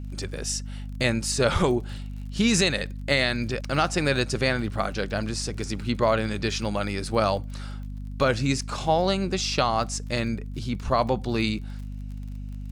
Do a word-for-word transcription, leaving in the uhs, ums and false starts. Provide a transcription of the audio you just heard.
to this. And so he's in it. And I'm not saying that it's a vanity project. I'm just saying because he brought in additional money as well. But he's calling the shots, and he probably